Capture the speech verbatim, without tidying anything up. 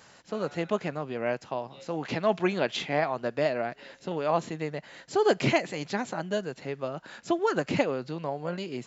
So the table cannot be very tall, so we cannot bring a chair on the bed, right? So we all sitting there. So the cats is just under the table. So what the cat will do normally is